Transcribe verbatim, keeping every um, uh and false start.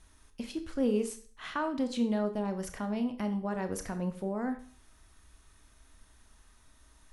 If you please, how did you know that I was coming and what I was coming for?